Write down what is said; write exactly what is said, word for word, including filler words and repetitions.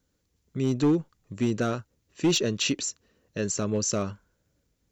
Medu Vada Fish and Chips and Samosa